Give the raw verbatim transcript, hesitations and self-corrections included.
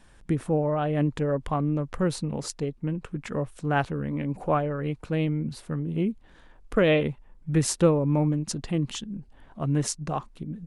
before I enter upon the personal statement which your flattering inquiry claims for me, pray bestow a moment's attention on this document.